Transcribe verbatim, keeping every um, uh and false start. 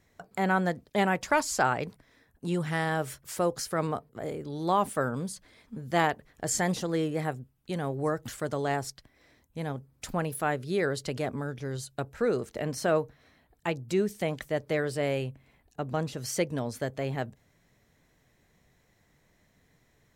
And on the antitrust side, you have folks from uh, law firms that essentially have, you know, worked for the last, you know, twenty-five years to get mergers approved. And so I do think that there's a a bunch of signals that they have